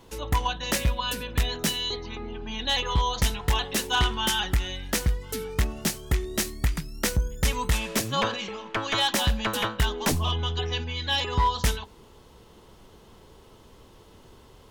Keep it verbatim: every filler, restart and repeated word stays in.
Sofa wadere wa mimeze chini mina yose ni kwa tizamaje. Ibu bibi sorry yo kuya kamina ndako kwa makate mina yose.